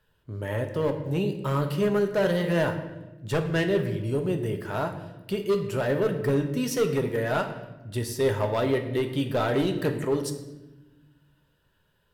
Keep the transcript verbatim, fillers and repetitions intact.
मैं तो अपनी आंखें मलता रह गया जब मैंने वीडियो में देखा कि एक ड्राइवर गलती से गिर गया जिससे हवाई अड्डे की गाड़ी कंट्रोल